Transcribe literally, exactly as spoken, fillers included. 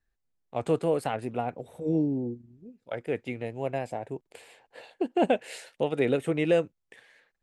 อ๋อโทษโทษสามสิบล้านโอ้โหขอให้เกิดจริงเลยงวดหน้าสาธุปกติเริ่มช่วงนี้เริ่ม